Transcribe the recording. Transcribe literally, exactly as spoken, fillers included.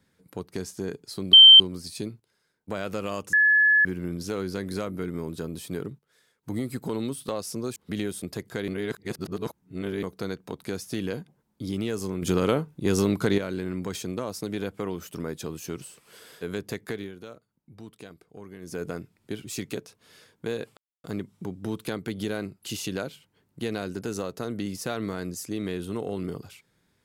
podcast'te sunduğumuz için. Bayağı da rahatız birbirimize. O yüzden güzel bir bölüm olacağını düşünüyorum. Bugünkü konumuz da aslında biliyorsun tekkariyer nokta net podcast ile yeni yazılımcılara yazılım kariyerlerinin başında aslında bir rehber oluşturmaya çalışıyoruz. Ve Tekkariyer'de bootcamp organize eden bir şirket. Ve hani bu bootcamp'e giren kişiler genelde de zaten bilgisayar mühendisliği mezunu olmuyorlar.